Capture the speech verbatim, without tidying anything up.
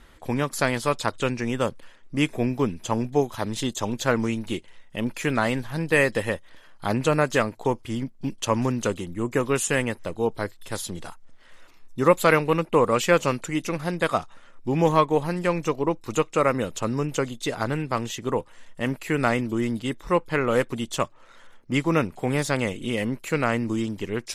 공역상에서 작전 중이던 미 공군 정보감시 정찰무인기 엠큐 나인 한 대에 대해 안전하지 않고 비전문적인 요격을 수행했다고 밝혔습니다. 유럽사령부는 또 러시아 전투기 중 한 대가 무모하고 환경적으로 부적절하며 전문적이지 않은 방식으로 엠큐 나인 무인기 프로펠러에 부딪혀 미군은 공해상에 이 엠큐 나인 무인기를